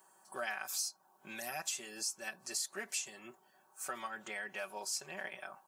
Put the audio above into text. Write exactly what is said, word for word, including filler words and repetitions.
graphs matches that description from our daredevil scenario.